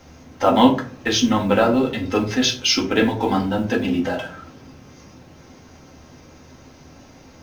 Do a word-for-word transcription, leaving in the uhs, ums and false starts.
Tamok es nombrado entonces Supremo Comandante Militar.